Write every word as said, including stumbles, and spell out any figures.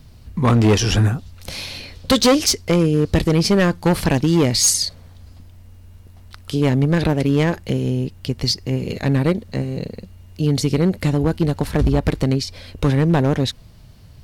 Bon dia, Susana. Tots ells eh, perteneixen a cofradies que a mi m'agradaria eh, que des, eh, anaren eh, i ens digueren cada una a quina cofradia perteneix, posar en valor les